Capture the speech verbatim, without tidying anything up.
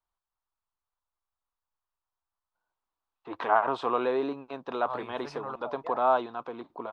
Sí, claro, Solo Leveling entre la No, y la primera y eso que no lo segunda sabía. temporada hay una película.